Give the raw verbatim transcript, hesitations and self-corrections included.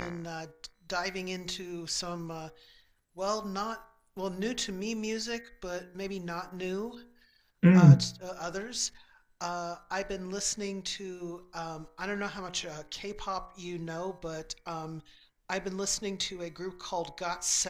and uh, diving into some, uh, well, not, well, new to me music, but maybe not new mm. uh, to others. Uh, I've been listening to, um, I don't know how much uh, K-pop you know, but um, I've been listening to a group called got